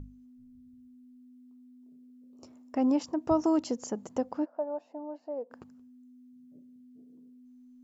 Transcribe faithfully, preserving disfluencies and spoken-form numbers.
конечно получится ты такой хороший мужик